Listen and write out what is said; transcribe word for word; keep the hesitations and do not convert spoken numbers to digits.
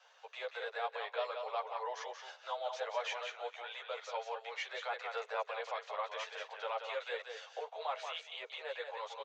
O pierdere de apă egală cu lacul roșu n-am observat și noi cu ochiul liber sau vorbim și de cantități de apă nefacturate și trecute la pierderi. Oricum ar fi, e bine de cunoscut